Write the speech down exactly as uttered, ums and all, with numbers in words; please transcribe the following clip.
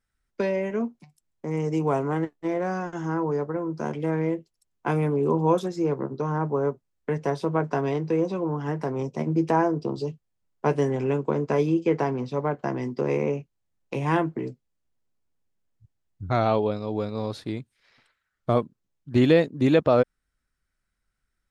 pero eh, de igual manera, ajá, voy a preguntarle a ver a mi amigo José si de pronto ajá, puede prestar su apartamento y eso, como ajá, también está invitado, entonces para tenerlo en cuenta allí, que también su apartamento es, es amplio. Ah, bueno, bueno, sí. Ah, dile, dile para